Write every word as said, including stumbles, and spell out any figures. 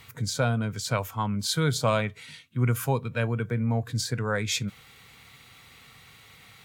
concern over self-harm and suicide, you would have thought that there would have been more consideration